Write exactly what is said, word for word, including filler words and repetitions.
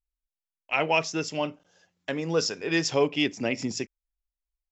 I watched this one. I mean, listen, it is hokey. It's nineteen sixty.